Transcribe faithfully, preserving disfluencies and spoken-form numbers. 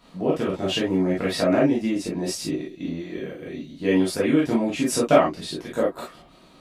Вот и в отношении моей профессиональной деятельности, и я не устаю этому учиться там. То есть это как